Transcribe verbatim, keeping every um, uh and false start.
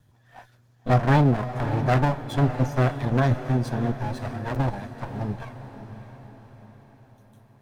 Los reinos habitados son quizá el más extensamente desarrollado de estos mundos.